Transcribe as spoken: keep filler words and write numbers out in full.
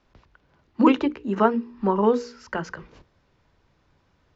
мультик иван мороз сказка